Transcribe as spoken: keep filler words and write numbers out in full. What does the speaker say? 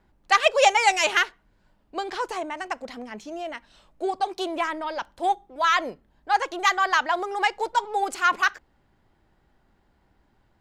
จะให้กูเย็นได้ยังไงฮะมึงเข้าใจไหมตั้งแต่กูทำงานที่นี่นะกูต้องกินยานอนหลับทุกวันนอกจากกินยานอนหลับแล้วมึงรู้ไหมกูต้องบูชาพระ